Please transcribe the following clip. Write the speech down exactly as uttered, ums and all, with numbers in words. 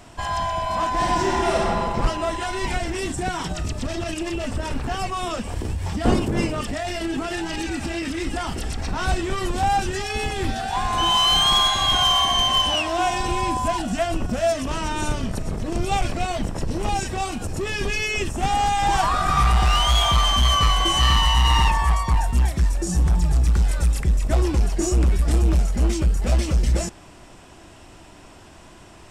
Cuando yo diga Ibiza, todo el mundo saltamos. Jumping, ok, everybody in the Ibiza, Ibiza. Are you ready? Ladies and gentlemen, welcome, welcome to Ibiza!